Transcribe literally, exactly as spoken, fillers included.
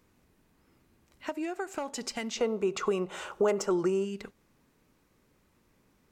Have you ever felt a tension between when to lead